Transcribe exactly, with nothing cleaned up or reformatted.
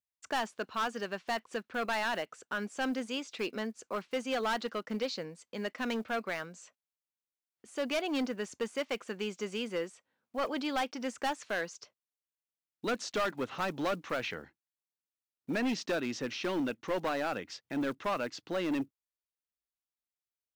Discuss the positive effects of probiotics on some disease treatments or physiological conditions in the coming programs. So getting into the specifics of these diseases, what would you like to discuss first? Let's start with high blood pressure. Many studies have shown that probiotics and their products play an important